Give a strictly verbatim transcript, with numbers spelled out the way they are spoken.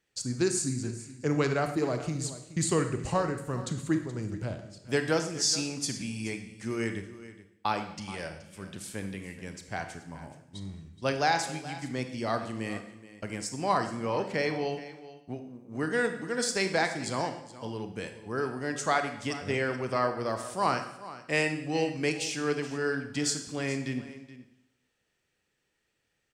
this season in a way that I feel like he's he's sort of departed from too frequently in the past. There doesn't seem to be a good idea for defending against Patrick Mahomes. Mm. Like last week, you could make the argument against Lamar. You can go, okay, well, we're gonna we're gonna stay back in zone a little bit. We're we're gonna try to get there with our with our front, and we'll make sure that we're disciplined and.